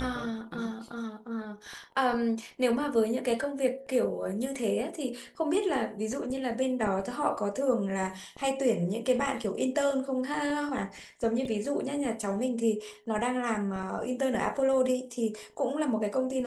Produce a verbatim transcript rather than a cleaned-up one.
Ờ, ờ, ờ, ờ. Ờm, nếu mà với những cái công việc, kiểu, ờ, như thế á, thì không biết là ví dụ như là bên đó th họ có thường là hay tuyển những cái bạn, kiểu, intern không ha? Hoặc giống như ví dụ nhá, nhà cháu mình thì nó đang làm, ờ, intern ở Apollo đi, thì cũng là một cái công ty